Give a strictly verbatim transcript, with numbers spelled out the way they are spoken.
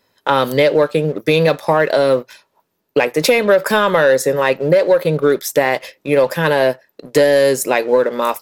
um, networking, being a part of like the Chamber of Commerce and like networking groups that, you know, kind of does like word of mouth